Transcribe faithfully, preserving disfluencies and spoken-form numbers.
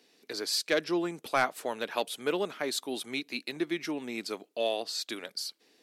is a scheduling platform that helps middle and high schools meet the individual needs of all students.